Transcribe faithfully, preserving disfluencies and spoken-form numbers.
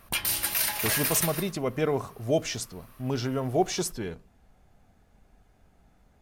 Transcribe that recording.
То есть вы посмотрите, во-первых, в общество. Мы живем в обществе,